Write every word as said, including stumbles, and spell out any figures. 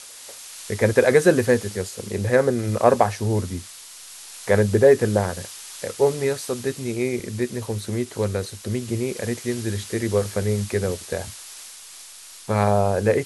كانت الاجازه اللي فاتت يا اسطى، اللي هي من اربع شهور دي، كانت بدايه اللعنه. امي يا اسطى ادتني ايه، ادتني خمسمية ولا ستمية جنيه، قالت لي انزل اشتري برفانين كده وبتاع. فلقيت